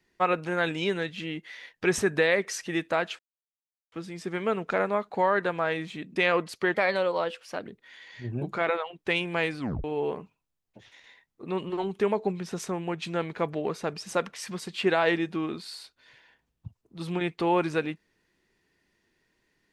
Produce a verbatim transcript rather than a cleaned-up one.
adrenalina, de Precedex que ele tá, tipo, assim, você vê, mano, o cara não acorda mais, de, tem o despertar neurológico, sabe? Uhum. O cara não tem mais o... Não, não tem uma compensação hemodinâmica boa, sabe? Você sabe que se você tirar ele dos, dos monitores ali,